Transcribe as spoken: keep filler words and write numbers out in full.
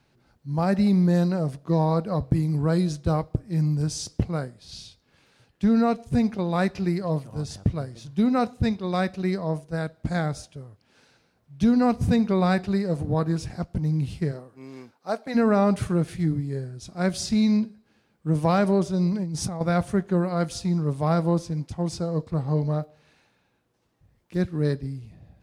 Mighty men of God are being raised up in this place. Do not think lightly of this place. Do not think lightly of that pastor. Do not think lightly of what is happening here. Mm. I've been around for a few years. I've seen revivals in, in South Africa. I've seen revivals in Tulsa, Oklahoma. Get ready.